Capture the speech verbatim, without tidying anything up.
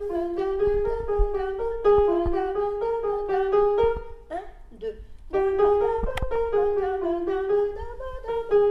un, deux.